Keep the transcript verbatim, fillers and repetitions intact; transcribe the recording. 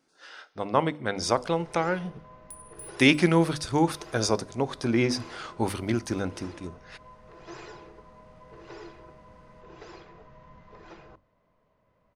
Dan nam ik mijn zaklantaarn, teken over het hoofd en zat ik nog te lezen over miltil en tiltil.